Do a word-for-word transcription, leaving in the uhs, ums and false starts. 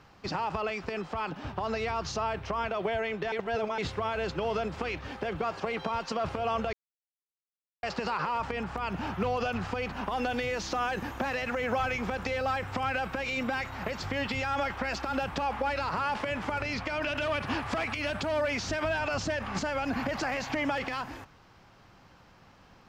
He's half a length in front on the outside, trying to wear him down. Rhythmway Striders, Northern Fleet. They've got three parts of a furlong to Best is a half in front. Northern Fleet on the near side. Pat Henry riding for dear life, trying to peg him back. It's Fujiyama Crest under top weight, a half in front. He's going to do it. Frankie Dettori, seven out of seven. It's a history maker.